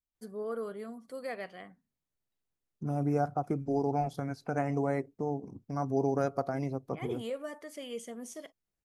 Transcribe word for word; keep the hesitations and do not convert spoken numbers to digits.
Bore हो रही हूँ। तू क्या कर रहा है? मैं भी यार काफी बोर हो रहा हूँ। सेमेस्टर एंड हुआ है एक तो इतना बोर हो रहा है, पता ही नहीं सकता यार तुझे। ये बात तो सही है। सेमेस्टर